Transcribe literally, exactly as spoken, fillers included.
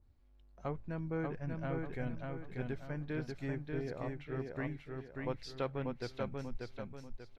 Outnumbered and outgunned, the defenders gave way after a brief but stubborn defense.